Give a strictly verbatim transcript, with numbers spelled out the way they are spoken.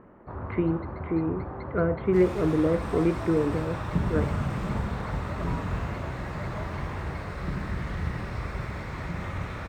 Three, three, uh, three leg on the left, only two on the right.